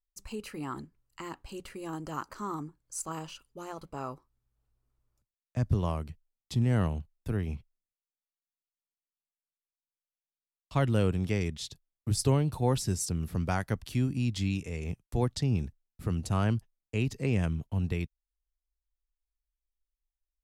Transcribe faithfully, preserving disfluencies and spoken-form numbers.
Patreon at patreon.com slash wildbow. Epilogue, Gennaro three. Hard load engaged. Restoring core system from backup Q E G A fourteen from time eight a.m. on date